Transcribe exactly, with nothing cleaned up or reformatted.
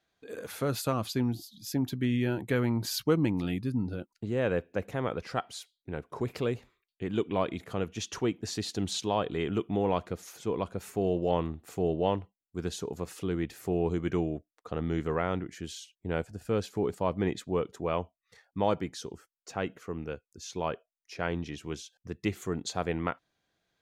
First half seems seemed to be uh, going swimmingly, didn't it? Yeah, they they came out of the traps, you know, quickly. It looked like you'd kind of just tweaked the system slightly. It looked more like a sort of like a four one four one with a sort of a fluid four who would all kind of move around, which was, you know, for the first forty-five minutes worked well. My big sort of take from the, the slight changes was the difference having Matt